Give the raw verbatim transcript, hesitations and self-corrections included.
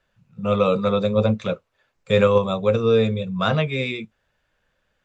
No lo, no lo tengo tan claro. Pero me acuerdo de mi hermana que